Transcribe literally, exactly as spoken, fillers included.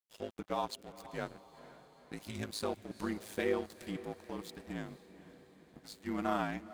hold the gospel together, that he himself will bring failed people close to him. It's you and I